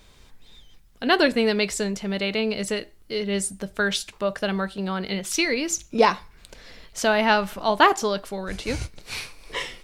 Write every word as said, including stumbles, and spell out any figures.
Another thing that makes it intimidating is it it is the first book that I'm working on in a series. Yeah. So I have all that to look forward to.